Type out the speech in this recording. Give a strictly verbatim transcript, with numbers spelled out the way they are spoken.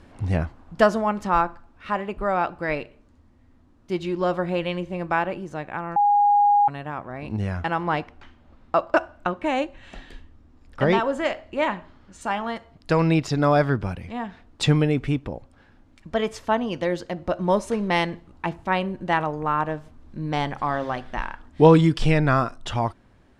Yeah. Doesn't want to talk. How did it grow out? Great. Did you love or hate anything about it? He's like, I don't know. Want it out, right? Yeah. And I'm like, oh, okay. Great. And that was it. Yeah. Silent. Don't need to know everybody. Yeah. Too many people. But it's funny. There's, but mostly men. I find that a lot of men are like that. Well, you cannot talk